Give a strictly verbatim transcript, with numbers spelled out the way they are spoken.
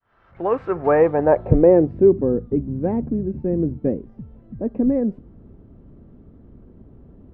Explosive wave and that command super exactly the same as base. That command's